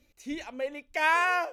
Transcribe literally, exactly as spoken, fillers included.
ที่อเมริกา